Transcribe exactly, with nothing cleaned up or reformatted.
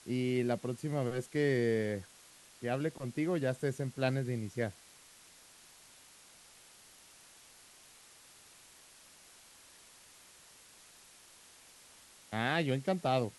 y la próxima vez que, que hable contigo ya estés en planes de iniciar. Ah, yo encantado.